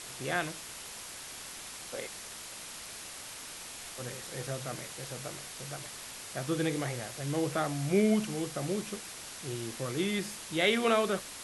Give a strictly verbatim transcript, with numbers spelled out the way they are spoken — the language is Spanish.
piano. Pues, por eso, exactamente, exactamente, exactamente. Ya tú tienes que imaginar. A mí me gusta mucho, me gusta mucho. Y For This. Y hay una otra